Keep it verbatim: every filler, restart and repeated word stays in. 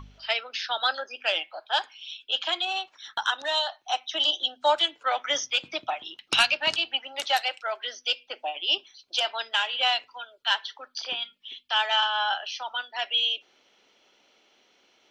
এবং সমান অধিকারের কথা, এখানে আমরা অ্যাকচুয়ালি ইম্পর্টেন্ট প্রগ্রেস দেখতে পারি, ভাগে ভাগে বিভিন্ন জায়গায় প্রগ্রেস দেখতে পারি। যেমন নারীরা এখন কাজ করছেন, তারা সমানভাবে